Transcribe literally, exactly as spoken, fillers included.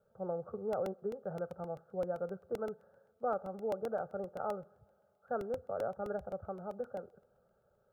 honom sjunga. Och det är inte heller för att han var så jävla duktig, men bara att han vågade, att han inte alls skämdes för det. Att han berättade att han hade skämdes.